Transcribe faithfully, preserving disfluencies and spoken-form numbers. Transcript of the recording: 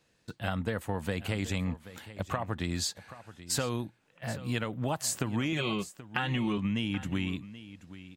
and therefore vacating uh, properties. So, uh, you know, what's the real annual need we